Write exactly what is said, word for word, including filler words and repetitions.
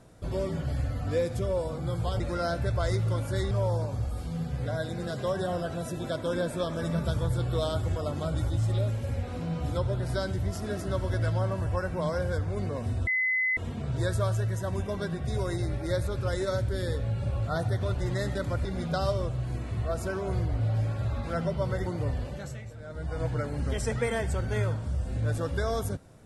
De hecho, no en particular este país conseguimos las eliminatorias o las clasificatorias de Sudamérica están conceptuadas como las más difíciles, y no porque sean difíciles, sino porque tenemos a los mejores jugadores del mundo. Y eso hace que sea muy competitivo, y, y eso traído a este, a este continente, en parte invitado, va a ser un, una Copa América Mundo. Realmente no pregunto. ¿Qué se espera del sorteo? El sorteo se